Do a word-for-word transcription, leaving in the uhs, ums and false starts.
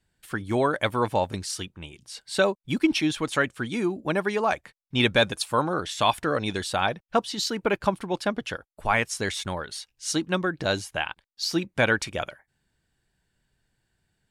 for your ever-evolving sleep needs. So you can choose what's right for you whenever you like. Need a bed that's firmer or softer on either side? Helps you sleep at a comfortable temperature. Quiets their snores. Sleep Number does that. Sleep better together.